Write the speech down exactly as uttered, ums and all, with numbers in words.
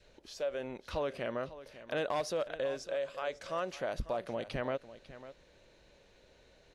seven color camera, and it also is a high contrast black and white camera.